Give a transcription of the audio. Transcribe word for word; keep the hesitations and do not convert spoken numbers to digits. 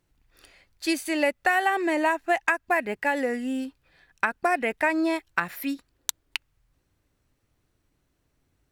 Tsi si le ta la me la ƒe akpa ɖeka le ʋi, akpa ɖeka nye afi.